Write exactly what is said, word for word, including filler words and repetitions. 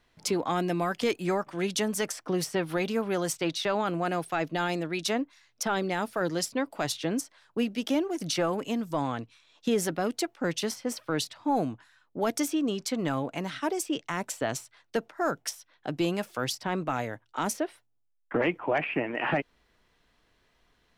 to On the Market, York Region's exclusive radio real estate show on one oh five point nine The Region. Time now for our listener questions. We begin with Joe in Vaughan. He is about to purchase his first home. What does he need to know, and how does he access the perks of being a first-time buyer? Asif? Great question. I-